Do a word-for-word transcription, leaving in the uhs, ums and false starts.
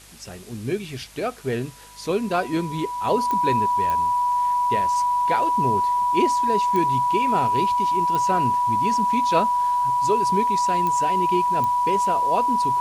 sein und mögliche Störquellen sollen da irgendwie ausgeblendet werden. Der Scout-Mode ist vielleicht für die Gamer richtig interessant. Mit diesem Feature soll es möglich sein, seine Gegner besser orten zu können.